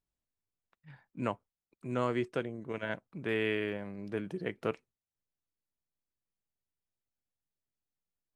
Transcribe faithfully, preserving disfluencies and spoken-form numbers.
No, no he visto ninguna de, del director.